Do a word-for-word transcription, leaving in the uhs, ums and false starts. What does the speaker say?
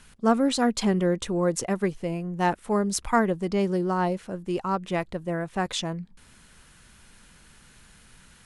Lovers are tender towards everything that forms part of the daily life of the object of their affection.